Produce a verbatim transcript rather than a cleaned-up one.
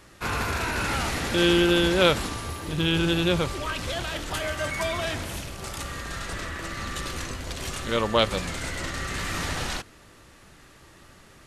Why can't I fire the bullets? I got a weapon.